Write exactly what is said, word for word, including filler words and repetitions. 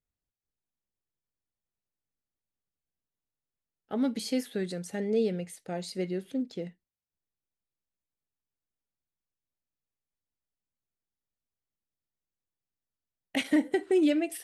Ama bir şey söyleyeceğim. Sen ne yemek siparişi veriyorsun ki? Yemek